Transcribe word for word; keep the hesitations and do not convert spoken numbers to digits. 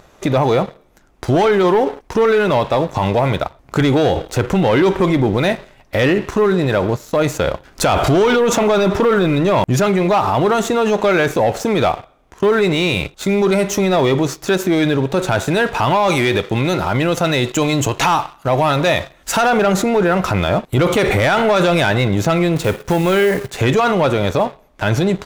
기도 하고요. 부원료로 프롤린을 넣었다고 광고합니다. 그리고 제품 원료 표기 부분에 L 프롤린이라고 써 있어요. 자, 부원료로 첨가된 프롤린은요, 유산균과 아무런 시너지 효과를 낼 수 없습니다. 프롤린이 식물의 해충이나 외부 스트레스 요인으로부터 자신을 방어하기 위해 내뿜는 아미노산의 일종인 좋다라고 하는데, 사람이랑 식물이랑 같나요? 이렇게 배양 과정이 아닌 유산균 제품을 제조하는 과정에서 단순히